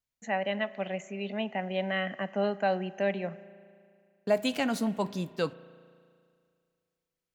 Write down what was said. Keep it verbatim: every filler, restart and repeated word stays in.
Adriana, por recibirme y también a, a todo tu auditorio. Platícanos un poquito.